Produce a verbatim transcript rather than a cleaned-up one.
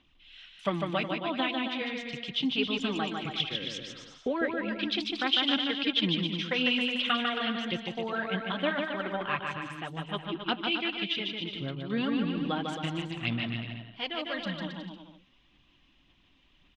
From white wall dining chairs to kitchen tables and light fixtures. Or you can just freshen up your kitchen with trays, counter lamps, decor, and other affordable accents that will help you update your kitchen into a room you love spending time in. Head over to